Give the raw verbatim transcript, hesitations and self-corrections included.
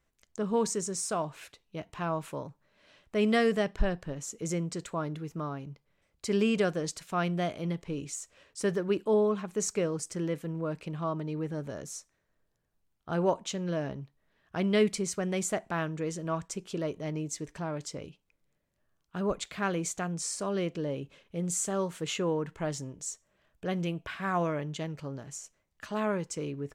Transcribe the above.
The horses are soft, yet powerful. They know their purpose is intertwined with mine, to lead others to find their inner peace, so that we all have the skills to live and work in harmony with others. I watch and learn. I notice when they set boundaries and articulate their needs with clarity. I watch Callie stand solidly in self-assured presence, blending power and gentleness, clarity with